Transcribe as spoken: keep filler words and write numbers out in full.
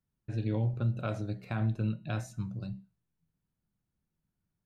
It has reopened as the Camden Assembly.